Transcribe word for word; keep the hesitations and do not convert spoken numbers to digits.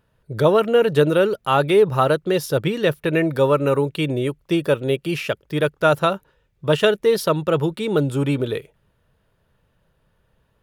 Governor general आगे भारत में सभी लेफ़्टिनेंट गवर्नरों की नियुक्ति करने की शक्ति रखता था, बशर्ते संप्रभु की मंजूरी मिले।